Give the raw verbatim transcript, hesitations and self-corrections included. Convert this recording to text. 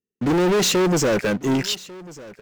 Bu nevi şeydi zaten ilk